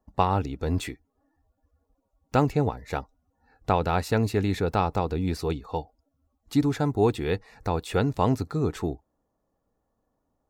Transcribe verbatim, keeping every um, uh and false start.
巴黎奔去。当天晚上，到达香榭丽舍大道的寓所以后，基督山伯爵到全房子各处